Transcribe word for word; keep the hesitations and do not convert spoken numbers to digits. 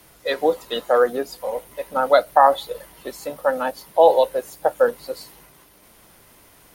It would be very useful if my web browser could synchronize all of its preferences.